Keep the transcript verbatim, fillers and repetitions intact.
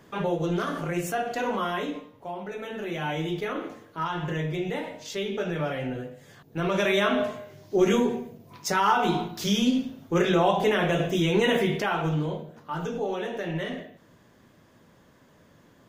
പോകുന്ന റിസപ്റ്ററുമായി കോംപ്ലിമെന്ററി ആയിരിക്കണം ആ ഡ്രഗിന്റെ ഷേപ്പ് എന്ന് പറയുന്നത്. നമുക്കറിയാം ഒരു ചാവി കീ ഒരു ലോക്കിനകത്ത് എങ്ങനെ ഫിറ്റ് ആകുന്നു അതുപോലെ തന്നെ